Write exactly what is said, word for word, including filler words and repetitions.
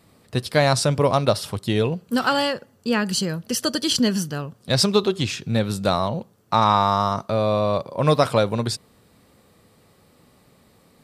Teďka já jsem pro Anda sfotil. No ale jak, že jo? Ty jsi to totiž nevzdal. Já jsem to totiž nevzdal a uh, ono takhle, ono by